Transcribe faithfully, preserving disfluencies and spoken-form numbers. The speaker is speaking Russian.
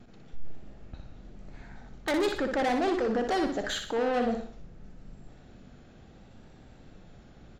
А Мишка и Карамелька готовятся к школе.